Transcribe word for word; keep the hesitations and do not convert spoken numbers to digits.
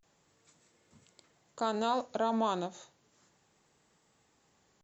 канал романов